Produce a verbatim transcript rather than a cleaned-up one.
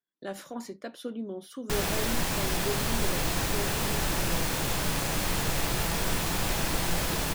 La France est absolument souveraine dans le domaine de la question financière.